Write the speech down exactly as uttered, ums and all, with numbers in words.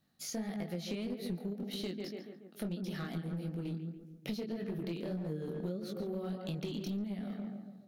så at hver sjette synkopepatient formentlig har en lungeemboli. Patienterne blev vurderet med Well score, N D dimer